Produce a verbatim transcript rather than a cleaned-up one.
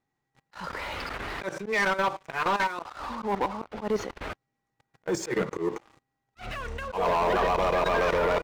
Okay. That's me, Annabelle. Annabelle. Oh, what is it? I was taking a poop. I don't know.